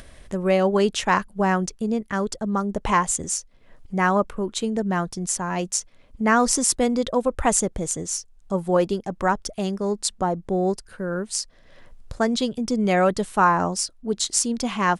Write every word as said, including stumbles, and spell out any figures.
The railway track wound in and out among the passes, now approaching the mountain-sides, now suspended over precipices, avoiding abrupt angles by bold curves, plunging into narrow defiles which seemed to have